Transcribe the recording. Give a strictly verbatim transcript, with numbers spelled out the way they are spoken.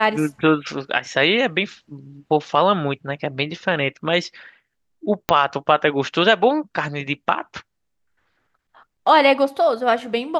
Isso aí é bem. O povo fala muito, né? Que é bem diferente. Mas o pato, o pato é gostoso. É bom carne de pato? Olha, é gostoso, eu acho bem